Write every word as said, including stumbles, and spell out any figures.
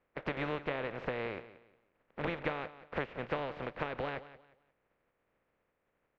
if you look at it and say, we've got Christian Gonzalez and Mekhi Black